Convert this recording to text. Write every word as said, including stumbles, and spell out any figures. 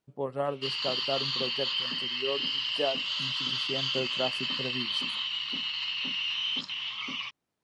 suposar descartar un projecte anterior jutjat insuficient pel tràfic previst.